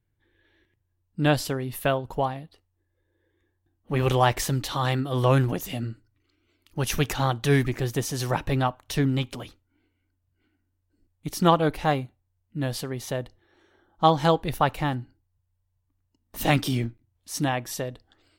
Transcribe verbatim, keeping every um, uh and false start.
Nursery fell quiet. We would like some time alone with him, which we can't do because this is wrapping up too neatly. It's not okay, Nursery said. I'll help if I can. Thank you, Snag said.